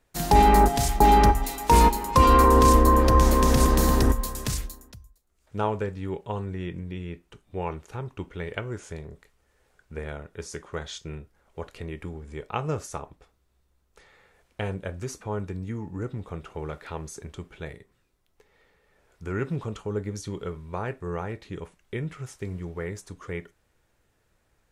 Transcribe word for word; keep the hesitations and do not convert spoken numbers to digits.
Now that you only need one thumb to play everything, there is the question, what can you do with the other thumb? And at this point the new ribbon controller comes into play. The ribbon controller gives you a wide variety of interesting new ways to create